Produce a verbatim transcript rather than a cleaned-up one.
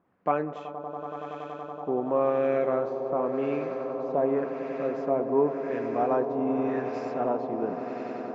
Punch Coomaraswamy, Syed Alsagoff and Balaji Sadasivan.